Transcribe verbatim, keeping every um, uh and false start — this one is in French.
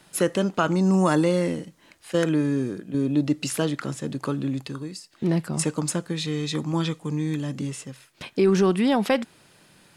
Certaines parmi nous allaient faire le, le, le dépistage du cancer du col de l'utérus. D'accord. C'est comme ça que j'ai, j'ai, moi, j'ai connu la D S I F. Et aujourd'hui, en fait,